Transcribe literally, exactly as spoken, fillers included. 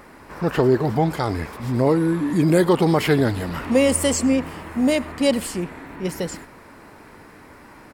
No człowiek obłąkany. No innego tłumaczenia nie ma. My jesteśmy, my pierwsi jesteśmy.